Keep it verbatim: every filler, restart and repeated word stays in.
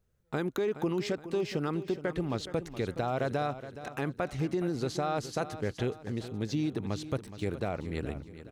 أمۍ کٔرۍ کنۄہ شیتھ تہٕ شُنمتھ پٮ۪ٹھٕ مثبت کِردار ادا تہٕ اَمہِ پتہٕ ہیٚتِن زٕساس ستھ پٮ۪ٹھٕ أمِس مزیٖد مثبت کِردار مِلٕنۍ۔